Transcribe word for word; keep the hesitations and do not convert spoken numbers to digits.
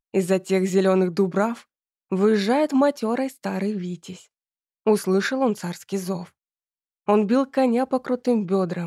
Из-за тех зеленых дубрав выезжает матерый старый Витязь. Услышал он царский зов. Он бил коня по крутым бедрам,